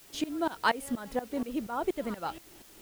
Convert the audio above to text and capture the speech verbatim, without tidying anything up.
චින්ම ice මත්ද්‍රව්‍ය මෙහි භාවිත වෙනවා.